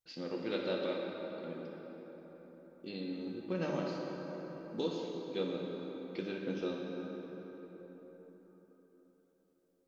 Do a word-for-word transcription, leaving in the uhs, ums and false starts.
Se me rompió la tapa, justamente. Eh, después nada más. ¿Vos qué onda? ¿Qué tenés pensado?